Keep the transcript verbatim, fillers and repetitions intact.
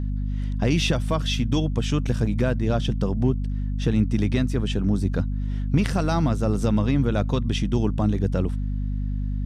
האיש שהפך שידור פשוט לחגיגה אדירה של תרבות, של אינטליגנציה ושל מוזיקה. מי חלם אז על זמרים ולהקות בשידור אולפן ליגת אלופות?